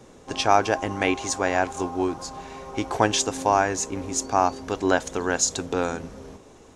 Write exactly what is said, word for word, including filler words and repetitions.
the charger and made his way out of the woods. He quenched the fires in his path, but left the rest to burn.